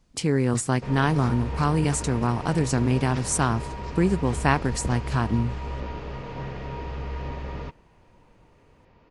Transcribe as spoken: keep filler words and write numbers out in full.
Materials like nylon or polyester, while others are made out of soft, breathable fabrics like cotton.